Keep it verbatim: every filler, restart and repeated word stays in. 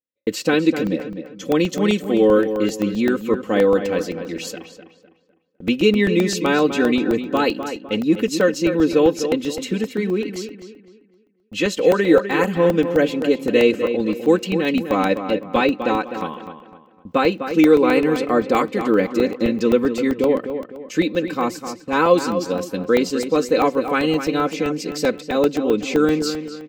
It's time to commit. twenty twenty-four is the year for prioritizing yourself. Begin your new smile journey with Byte, and you could start seeing results in just two to three weeks. Just order your at-home impression kit today for only fourteen ninety-five at byte dot com. Byte clear liners are doctor-directed and delivered to your door. Treatment costs thousands less than braces, plus they offer financing options, accept eligible insurance,